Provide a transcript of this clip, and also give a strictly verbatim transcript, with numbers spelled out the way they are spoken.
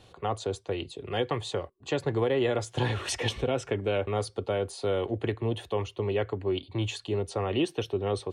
нация стоите. На этом все. Честно говоря, я расстраиваюсь каждый раз, когда нас пытаются упрекнуть в том, что мы якобы этнические националисты, что для нас вот